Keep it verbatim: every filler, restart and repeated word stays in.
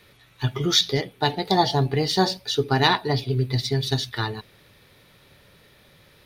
El clúster permet a les empreses superar les limitacions d'escala.